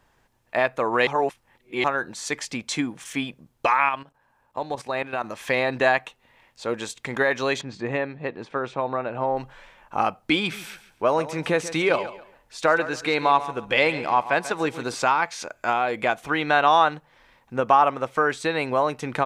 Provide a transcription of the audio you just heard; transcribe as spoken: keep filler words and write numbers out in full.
at the rate of eight hundred sixty-two feet. Bomb. Almost landed on the fan deck. So just congratulations to him hitting his first home run at home. Uh, Beef, Wellington Castillo, started this game off with a bang offensively for the Sox. Uh, got three men on in the bottom of the first inning. Wellington comes